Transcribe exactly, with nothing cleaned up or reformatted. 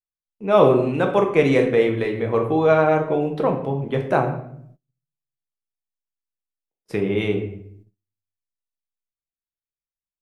No, una porquería el Beyblade. Mejor jugar con un trompo. Ya está. Sí.